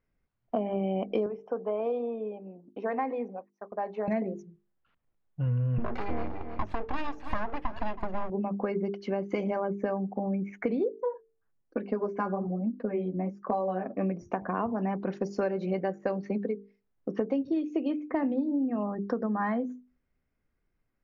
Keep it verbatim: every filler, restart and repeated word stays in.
É, eu estudei jornalismo, eu fiz faculdade de jornalismo. Hum, Eu sempre achava que eu queria fazer alguma coisa que tivesse relação com escrita, porque eu gostava muito e na escola eu me destacava, né? Professora de redação sempre, você tem que seguir esse caminho e tudo mais.